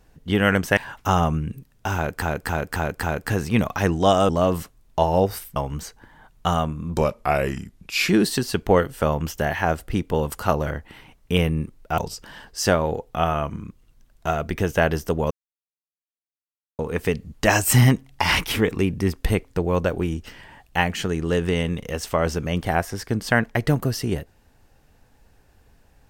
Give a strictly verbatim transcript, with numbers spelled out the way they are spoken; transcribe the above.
You know what I'm saying? Um, uh, cause you know I love love all films, um, but I choose to support films that have people of color in. Uh, so, um, uh, because that is the world. If it doesn't accurately depict the world that we actually live in, as far as the main cast is concerned, I don't go see it.